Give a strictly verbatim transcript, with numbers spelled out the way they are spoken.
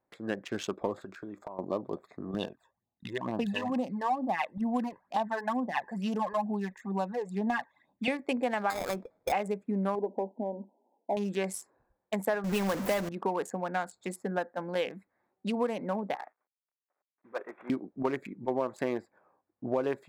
that you're supposed to truly fall in love with can live. You get what I'm saying? But you wouldn't know that. You wouldn't ever know that because you don't know who your true love is. You're not. You're thinking about it like as if you know the person and you just, instead of being with them, you go with someone else just to let them live. You wouldn't know that. But if you, what if you, but what I'm saying is, what if